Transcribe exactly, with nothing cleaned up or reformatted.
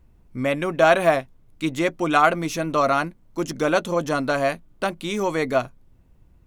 ਮੈਨੂੰ ਡਰ ਹੈ ਕਿ ਜੇ ਪੁਲਾੜ ਮਿਸ਼ਨ ਦੌਰਾਨ ਕੁਝ ਗਲਤ ਹੋ ਜਾਂਦਾ ਹੈ ਤਾਂ ਕੀ ਹੋਵੇਗਾ।